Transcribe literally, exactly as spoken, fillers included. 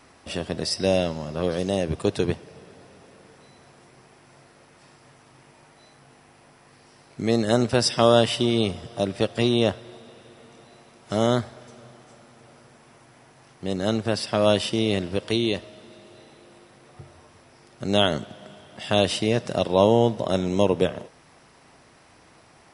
شيخ الإسلام وله عناية بكتبه. من أنفس حواشيه الفقهية ها من أنفس حواشيه الفقهية نعم حاشية الروض المربع.